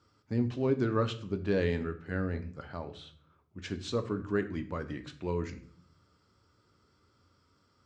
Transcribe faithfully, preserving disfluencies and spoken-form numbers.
They employed the rest of the day in repairing the house, which had suffered greatly by the explosion.